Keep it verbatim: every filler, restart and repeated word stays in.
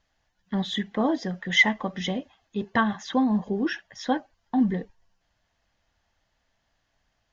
On suppose que chaque objet est peint soit en rouge, soit en bleu.